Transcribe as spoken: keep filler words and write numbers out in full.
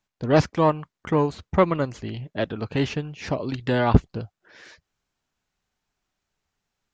The restaurant closed permanently at the location shortly thereafter.